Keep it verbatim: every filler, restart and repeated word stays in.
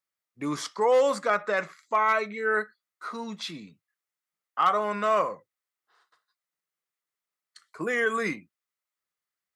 Do Skrulls got that fire coochie? I don't know. Clearly.